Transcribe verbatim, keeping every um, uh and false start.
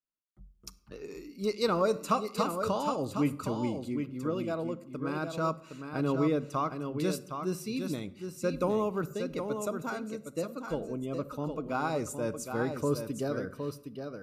You, you know, it tough, you tough know, calls tough, week tough to calls, week. You, week you to really got to look at the really matchup. The matchup. I know we had talked. I know we just had talked this evening. Just this said don't overthink said, it, don't but sometimes overthink it's it, difficult when you have a clump of guys that's very close together. Close together.